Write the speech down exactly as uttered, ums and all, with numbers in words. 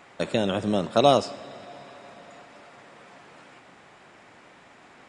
كان عثمان خلاص